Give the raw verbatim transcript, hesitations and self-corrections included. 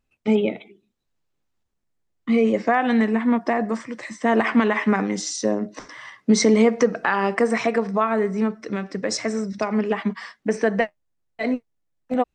هي هي فعلا اللحمة بتاعت بافلو تحسها لحمة لحمة، مش مش اللي هي بتبقى كذا حاجة في بعض دي، ما, بت... ما بتبقاش حاسس بطعم اللحمة. بس صدقني